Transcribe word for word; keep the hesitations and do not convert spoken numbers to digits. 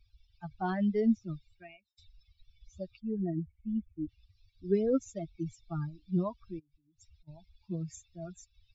abundance of fresh, succulent seafood will satisfy your cravings for coastal